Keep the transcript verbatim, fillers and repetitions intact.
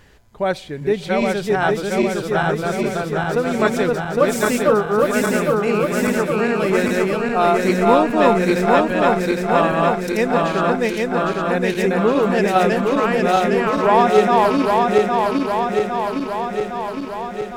Question: Did Jesus have this? Some of you might say, "What seeker urgency means?" Really, is a movement, is movement in the church, in the church, and it's a movement of trying to draw in, draw in, draw in, draw in.